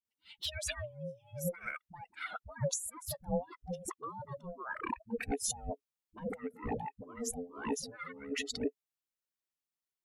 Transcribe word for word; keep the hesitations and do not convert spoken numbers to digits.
Here's how you use that. Like, we're obsessed with the what, but he's all about the what. Okay, so I've got that. What is the what? It's rather interesting.